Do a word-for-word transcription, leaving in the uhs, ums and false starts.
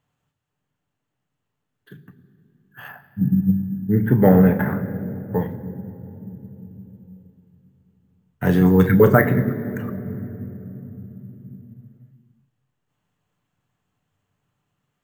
Muito bom, né, cara? Pô, aí eu vou até botar aquele.